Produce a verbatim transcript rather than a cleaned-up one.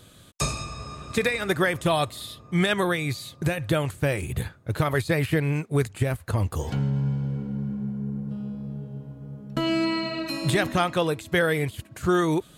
Today on the Grave Talks, memories that don't fade. A conversation with Jeff Kunkel. Jeff Kunkel experienced true